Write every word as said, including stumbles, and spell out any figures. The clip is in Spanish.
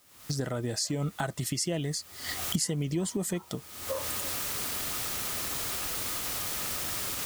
de radiación artificiales y se midió su efecto.